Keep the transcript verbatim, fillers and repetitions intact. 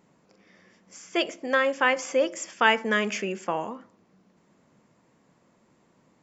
six nine five six five nine three four